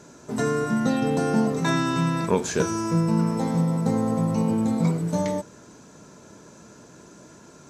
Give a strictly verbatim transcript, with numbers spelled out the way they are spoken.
Rob się.